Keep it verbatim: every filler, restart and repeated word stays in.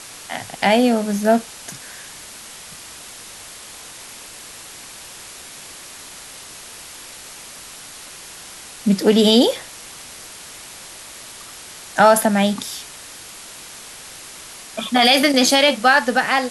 ايوه بالظبط. بتقولي ايه؟ اه سامعاكي. احنا لازم نشارك بعض بقى